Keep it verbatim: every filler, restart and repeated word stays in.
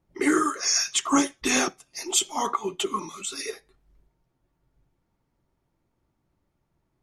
Mirror adds great depth and sparkle to a mosaic.